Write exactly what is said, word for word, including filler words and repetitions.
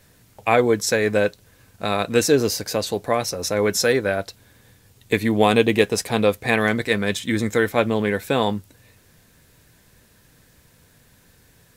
I would say that uh, this is a successful process. I would say that if you wanted to get this kind of panoramic image using thirty-five millimeter film,